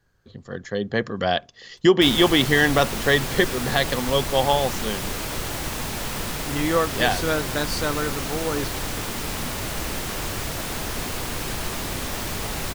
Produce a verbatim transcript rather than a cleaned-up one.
Looking for a trade paperback. You'll be you'll be hearing about the trade paperback on Local Haul soon. New York yeah. uh, bestseller of the boys.